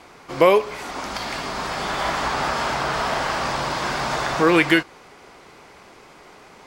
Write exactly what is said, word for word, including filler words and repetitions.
boat. Really good.